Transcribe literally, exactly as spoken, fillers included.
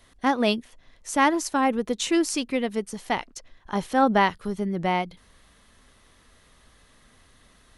At length, satisfied with the true secret of its effect, I fell back within the bed.